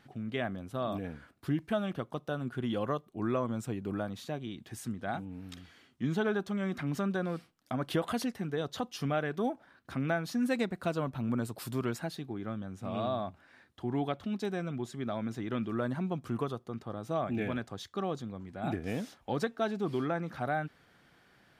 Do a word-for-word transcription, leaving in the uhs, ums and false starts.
공개하면서 네. 불편을 겪었다는 글이 여럿 올라오면서 이 논란이 시작이 됐습니다. 음. 윤석열 대통령이 당선된 후 아마 기억하실 텐데요. 첫 주말에도 강남 신세계백화점을 방문해서 구두를 사시고 이러면서 음. 도로가 통제되는 모습이 나오면서 이런 논란이 한번 불거졌던 터라서 네. 이번에 더 시끄러워진 겁니다. 네. 어제까지도 논란이 가라앉